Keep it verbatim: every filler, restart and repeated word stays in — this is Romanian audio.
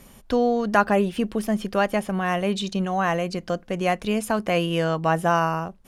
Tu, dacă ai fi pus în situația să mai alegi din nou, ai alege tot pediatrie sau te-ai baza